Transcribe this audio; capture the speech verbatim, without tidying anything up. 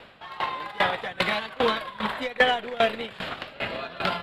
Macam negara aku mesti adalah dua hari ni.